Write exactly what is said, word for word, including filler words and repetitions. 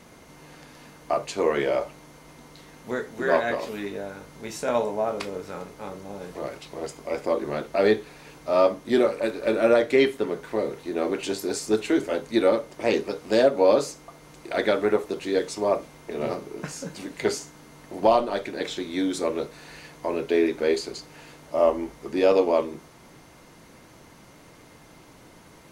Arturia. We're we're actually uh, we sell a lot of those on online. Right. Well, I, th I thought you might. I mean, um, you know, and, and, and I gave them a quote. You know, which is this is the truth. I, you know, hey, th there was. I got rid of the G X one. You know, it's because one I can actually use on a on a daily basis. Um, the other one.